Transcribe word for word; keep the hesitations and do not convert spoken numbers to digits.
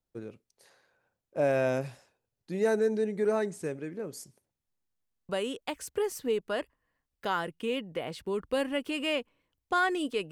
Bölüyorum. Ee, Dünyanın en derin gölü hangisi Emre, biliyor musun? Mumbai expressway पर car के dashboard पर रखे गए पानी के